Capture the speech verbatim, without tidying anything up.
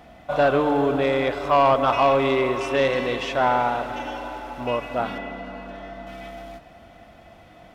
درون خانه های ذهن شهر مردم.